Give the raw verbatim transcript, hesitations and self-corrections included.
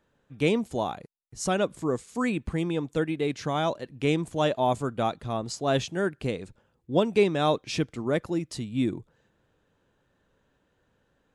Gamefly. Sign up for a free premium thirty-day trial at gameflyoffer.com slash nerdcave. One game out, shipped directly to you.